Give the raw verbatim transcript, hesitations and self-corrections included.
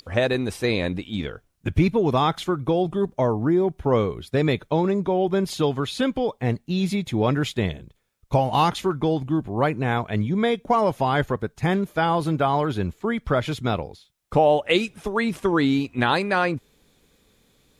head in the sand either. The people with Oxford Gold Group are real pros. They make owning gold and silver simple and easy to understand. Call Oxford Gold Group right now, and you may qualify for up to ten thousand dollars in free precious metals. Call eight three three, nine nine